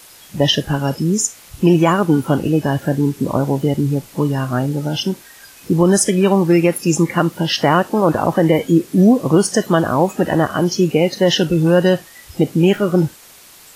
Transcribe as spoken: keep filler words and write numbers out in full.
Wäscheparadies. Milliarden von illegal verdienten Euro werden hier pro Jahr reingewaschen. Die Bundesregierung will jetzt diesen Kampf verstärken und auch in der E U rüstet man auf mit einer Anti-Geldwäsche-Behörde mit mehreren